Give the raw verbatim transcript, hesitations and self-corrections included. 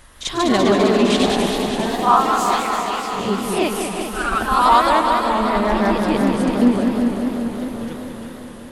China will reach England.